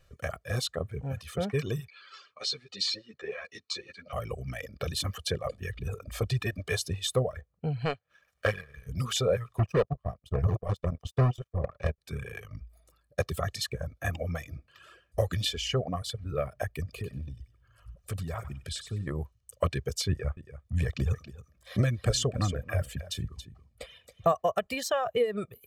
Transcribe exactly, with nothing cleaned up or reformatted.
er Asger, hvem er de forskellige, og så vil de sige, at det er et til et en nøgleroman, der ligesom fortæller om virkeligheden, fordi det er den bedste historie. Mm-hmm. Øh, nu sidder jeg jo i et kulturprogram, så jeg håber også, der er en forståelse for, at, øh, at det faktisk er en, er en roman. Organisationer og så videre er genkendelige, fordi jeg vil beskrive og debattere virkeligheden. Men personerne er fiktive. Og, og, og det er så øh,